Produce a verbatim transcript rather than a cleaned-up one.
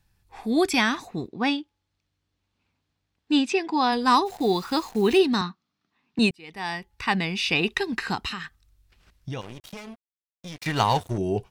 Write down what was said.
狐假虎威。你见过老虎和狐狸吗？你觉得它们谁更可怕？有一天，一只老虎